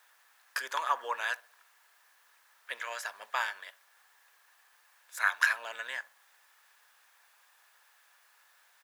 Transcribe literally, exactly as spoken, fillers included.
คือต้องเอาโบนัสเป็นโทรศัพท์มะปรางเนี่ยสามครั้งแล้วนะเนี่ย